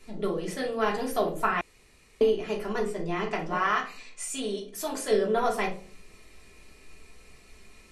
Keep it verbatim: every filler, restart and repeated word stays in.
โดยซึ่งว่าทั้งสองฝ่ายให้คำมั่นสัญญากันว่าสีส่งเสริมเนาะใส่